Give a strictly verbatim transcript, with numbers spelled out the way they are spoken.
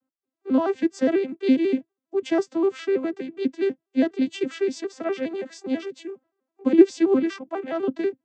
Но офицеры империи, участвовавшие в этой битве и отличившиеся в сражениях с нежитью, были всего лишь упомянуты